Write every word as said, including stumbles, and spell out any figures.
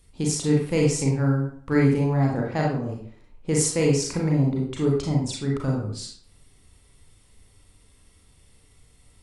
He stood facing her, breathing rather heavily, his face commanded to a tense repose.